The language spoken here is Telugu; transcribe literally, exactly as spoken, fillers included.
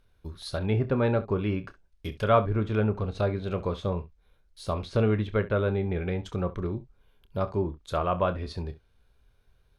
సన్నిహితమైన కొలీగ్ ఇతర అభిరుచులను కొనసాగించడం కోసం సంస్థను విడిచిపెట్టాలని నిర్ణయించుకున్నప్పుడు నాకు చాలా బాధేసింది.